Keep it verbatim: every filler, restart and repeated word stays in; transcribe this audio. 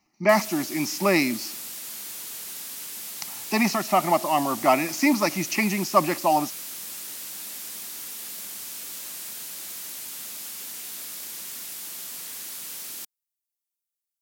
masters in slaves. Then he starts talking about the armor of God, and it seems like he's changing subjects all of his.